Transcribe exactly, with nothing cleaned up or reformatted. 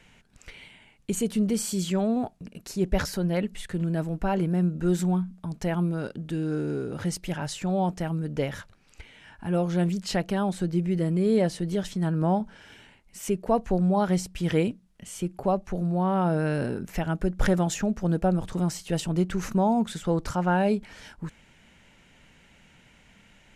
Et c'est une décision qui est personnelle puisque nous n'avons pas les mêmes besoins en termes de respiration, en termes d'air. Alors j'invite chacun en ce début d'année à se dire finalement, c'est quoi pour moi respirer ? C'est quoi pour moi euh, faire un peu de prévention pour ne pas me retrouver en situation d'étouffement, que ce soit au travail ou